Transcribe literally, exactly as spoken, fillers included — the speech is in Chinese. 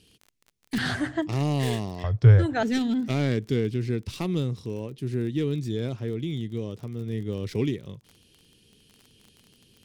啊，对，这么搞笑吗？哎，对，就是他们和就是叶文洁还有另一个他们那个首领，